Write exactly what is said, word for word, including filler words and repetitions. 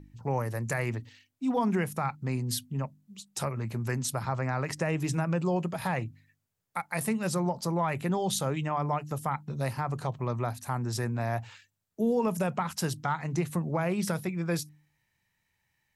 Chloe, then David. You wonder if that means you're not totally convinced about having Alex Davies in that middle order, but hey, I, I think there's a lot to like. And also, you know, I like the fact that they have a couple of left-handers in there. All of their batters bat in different ways. I think that there's